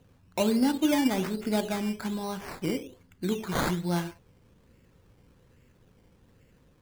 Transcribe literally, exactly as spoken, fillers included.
Olulagula nazuukiraga Mukama waffe lukuzibwa.